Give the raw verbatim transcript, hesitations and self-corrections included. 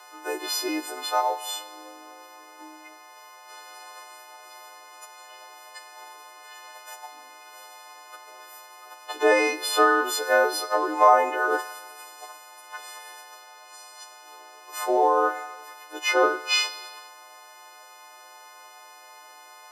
They deceive themselves. Today serves as a reminder for the church